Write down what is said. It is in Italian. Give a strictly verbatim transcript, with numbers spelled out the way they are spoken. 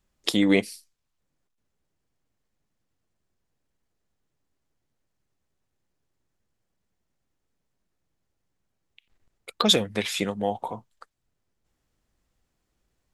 Kiwi. Che cos'è un delfino moco?